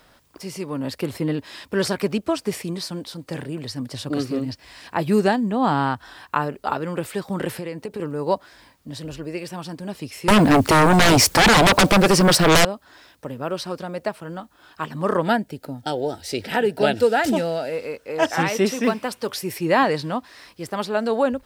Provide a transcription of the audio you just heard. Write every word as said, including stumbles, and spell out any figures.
Sí, sí, bueno, es que el cine... Pero los arquetipos de cine son, son terribles en muchas ocasiones. Uh-huh. Ayudan, ¿no?, a, a, a ver un reflejo, un referente, pero luego no se nos olvide que estamos ante una ficción, ante una historia, ¿no? ¿Cuántas veces hemos hablado, por llevaros a otra metáfora, ¿no?, al amor romántico? Ah, wow, sí. Claro, y cuánto bueno. daño eh, eh, ha sí, hecho sí, y cuántas sí. toxicidades, ¿no? Y estamos hablando, bueno,